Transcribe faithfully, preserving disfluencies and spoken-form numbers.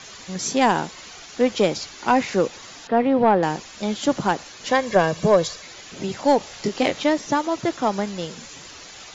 Sia, Burgess, Ashok, Kariwala, and Subhat Chandra Bose. We hope to capture some of the common names.